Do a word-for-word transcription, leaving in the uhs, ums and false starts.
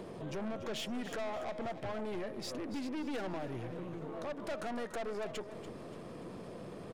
जम्मू कश्मीर का अपना पानी है, इसलिए बिजली भी हमारी है। कब तक हमें कर्जा चुक